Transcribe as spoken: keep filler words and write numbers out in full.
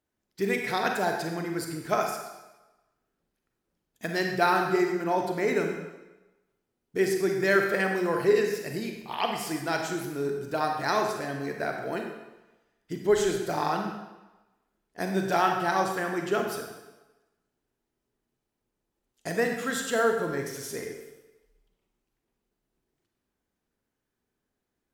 didn't contact him when he was concussed. And then Don gave him an ultimatum, basically their family or his, and he obviously is not choosing the, the Don Callis family at that point. He pushes Don, and the Don Callis family jumps him. And then Chris Jericho makes the save.